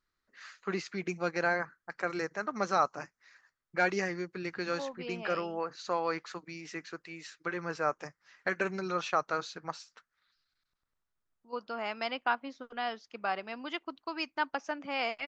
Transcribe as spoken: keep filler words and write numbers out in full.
थोड़ी स्पीडिंग वगैरह कर लेते हैं तो मजा आता है। गाड़ी हाईवे पे लेके जाओ, वो भी स्पीडिंग है करो, ही। वो सौ, एक सौ बीस, एक सौ तीस, बड़े मजे आते हैं। एड्रेनल रश आता है उससे मस्त। वो तो है, मैंने काफी सुना है उसके बारे में, मुझे खुद को भी इतना पसंद है